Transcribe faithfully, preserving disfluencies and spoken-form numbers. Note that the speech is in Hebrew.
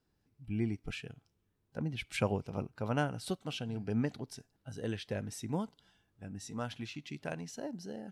בלי להתפשר. תמיד יש פשרות, אבל הכוונה לעשות מה שאני באמת רוצה. אז אלה שתי המשימות, והמשימה השלישית שאיתה אני אסיים, זה